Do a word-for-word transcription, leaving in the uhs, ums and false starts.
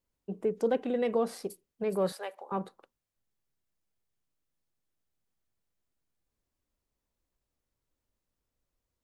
E tem todo aquele negócio, negócio, né? Com auto...